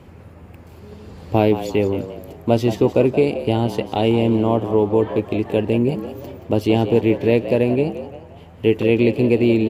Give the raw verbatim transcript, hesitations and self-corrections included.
Five seven. बस इसको करके यहाँ से आई एम नॉट रोबोट पे क्लिक कर देंगे। बस यहाँ पे रिट्रैक्ट करेंगे, रिट्रैक्ट लिखेंगे तो ये